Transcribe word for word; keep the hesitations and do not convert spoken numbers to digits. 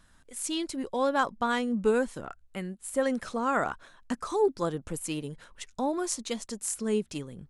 It seemed to be all about buying Bertha and selling Clara, a cold-blooded proceeding which almost suggested slave dealing.